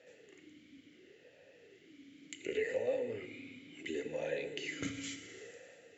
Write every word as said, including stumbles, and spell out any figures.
реклама для маленьких.